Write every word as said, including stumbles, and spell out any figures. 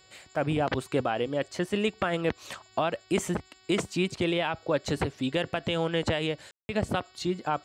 तभी आप उसके बारे में अच्छे से लिख पाएंगे। और इस इस चीज़ के लिए आपको अच्छे से फिगर पते होने चाहिए। ठीक है, सब चीज़ आप